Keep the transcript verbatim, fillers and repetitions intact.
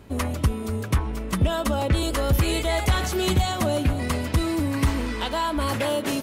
Nobody go feed it, touch me the way you do. I got my baby.